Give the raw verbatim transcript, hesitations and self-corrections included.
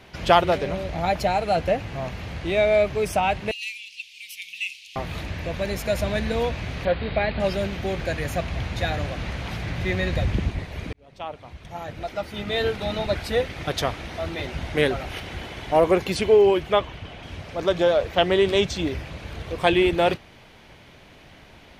चार दांत है ना? हाँ चार दांत है। हाँ। ये कोई साथ में लेगा मतलब पूरी फैमिली। हाँ। तो अपन इसका समझ लो थर्टी फाइव थाउजेंड कोट कर रहे हैं सब चारों का, फीमेल का भी। चार का? हाँ मतलब फीमेल दोनों बच्चे। अच्छा। और मेल। मेल। और अगर किसी को इतना मतलब फैमिली नहीं चाहिए तो खाली नर